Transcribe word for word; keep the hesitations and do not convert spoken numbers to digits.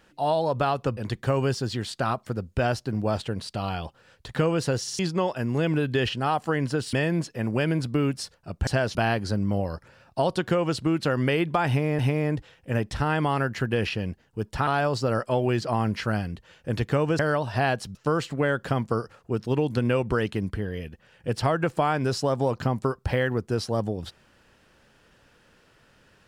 all about the and Tecovas is your stop for the best in Western style. Tecovas has seasonal and limited edition offerings, this men's and women's boots, a test bags, and more. All Tecovas boots are made by hand, hand in a time-honored tradition with styles that are always on trend. And Tecovas apparel hats first wear comfort with little to no break-in period. It's hard to find this level of comfort paired with this level of